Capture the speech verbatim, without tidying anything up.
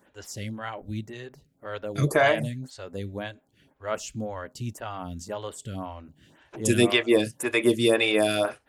the same route we did, or that we're okay. planning. So they went Rushmore, Tetons, Yellowstone. Did know. they give you? Did they give you any uh,